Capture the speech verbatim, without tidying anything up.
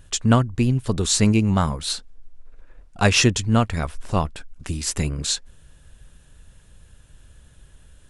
not been for those singing mouths, I should not have thought these things.